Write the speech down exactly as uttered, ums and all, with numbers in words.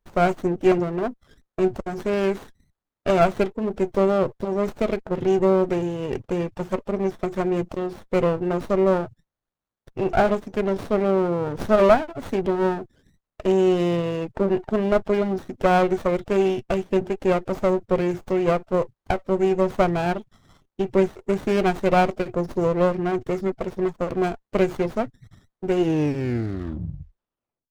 estaba sintiendo, ¿no? Entonces, eh, hacer como que todo, todo este recorrido de, de pasar por mis pensamientos, pero no solo, ahora sí que no solo sola, sino eh, con, con un apoyo musical, de saber que hay, hay gente que ha pasado por esto y ha, po- ha podido sanar y pues deciden hacer arte con su dolor, ¿no? Entonces me parece una forma preciosa de,